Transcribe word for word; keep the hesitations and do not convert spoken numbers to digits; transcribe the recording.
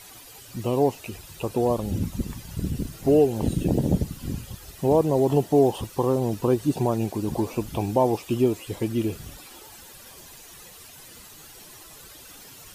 дорожки тротуарные полностью. Ладно, в одну полосу пройтись маленькую такую, чтобы там бабушки, дедушки ходили.